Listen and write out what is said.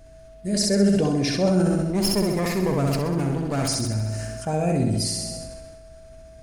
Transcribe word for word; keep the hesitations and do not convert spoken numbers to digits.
نصف روز دانشگاه هم، نصف دیگه‌ش رو با بچه‌ها و مردم درس میدم. خبری نیست.